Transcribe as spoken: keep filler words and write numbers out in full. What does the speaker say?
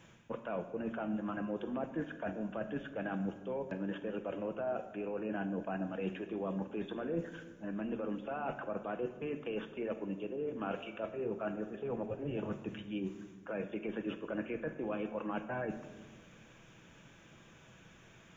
murtaa'u kun qaamni mana mootummaattis kan dhuunfaattis kanaan murtoo ministeerri barnootaa biiroolee naannoo faana mari'achuutiin waan murteessu malee manni barumsaa akka barbaadetti teestiidha kun jedhee maarkii qabee yookaan hir'isee hooma godhee yeroo itti biyyi kiraayisii keessa jirtu kana keessatti waa'ee qormaataa